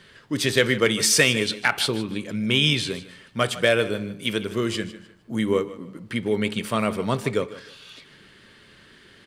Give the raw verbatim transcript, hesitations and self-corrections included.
which, as everybody is saying, is absolutely amazing, much better than even the version we were, people were making fun of a month ago.